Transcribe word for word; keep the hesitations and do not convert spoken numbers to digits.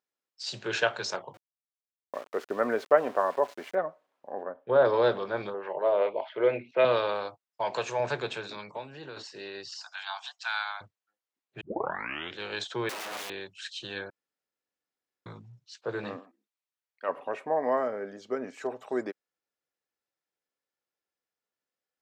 si peu cher que ça, quoi. Ouais, parce que même l'Espagne, par rapport, c'est cher, hein, en vrai. Ouais, ouais, ouais, bah, même, heu, genre là, heu, Barcelone, tout ça, heu, enfin, quand tu vas en fait, quand tu vas dans une grande ville, c'est ça devient vite, heu, les restos et et tout ce qui est, heu, mmh, c'est pas donné. Mmh. Alors franchement, moi, heu, Lisbonne, j'ai toujours trouvé des